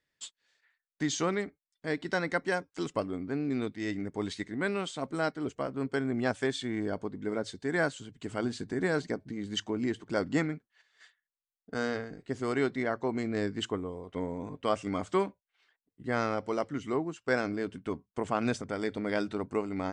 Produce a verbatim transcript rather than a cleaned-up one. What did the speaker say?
τη Sony ε, και ήταν κάποια, τέλος πάντων, δεν είναι ότι έγινε πολύ συγκεκριμένος, απλά τέλος πάντων παίρνει μια θέση από την πλευρά της εταιρείας, ως επικεφαλής της εταιρείας για τις δυσκολίες του cloud gaming ε, και θεωρεί ότι ακόμη είναι δύσκολο το, το άθλημα αυτό για πολλαπλούς λόγους. Πέραν λέει ότι το προφανέστατα λέει το μεγαλύτερο πρόβλημα